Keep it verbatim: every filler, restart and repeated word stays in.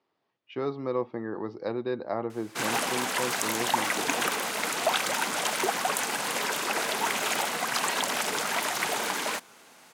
Joe's middle finger was edited out of his hamstring transformation system.